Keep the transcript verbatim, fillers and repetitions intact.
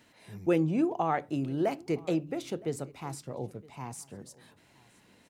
When you are elected, a bishop is a pastor over pastors.